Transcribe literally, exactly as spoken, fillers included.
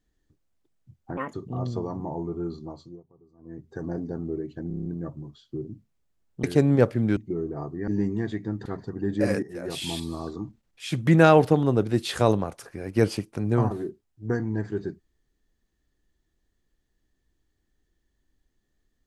Artık arsadan mı alırız, nasıl yaparız? Hani temelden böyle kendim yapmak istiyorum. Ee, Kendim yapayım diyor. kesinlikle öyle abi. Yani gerçekten tartabileceğim Evet bir ev ya. yapmam lazım. Şu bina ortamından da bir de çıkalım artık ya. Gerçekten değil mi? Abi ben nefret